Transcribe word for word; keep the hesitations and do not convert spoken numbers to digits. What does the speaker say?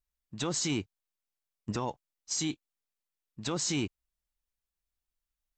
女子、女子、女子。